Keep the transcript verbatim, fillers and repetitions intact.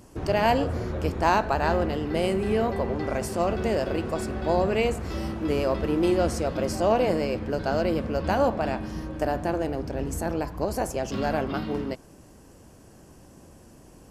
Que está parado en el medio como un resorte de ricos y pobres, de oprimidos y opresores, de explotadores y explotados, para tratar de neutralizar las cosas y ayudar al más vulnerable.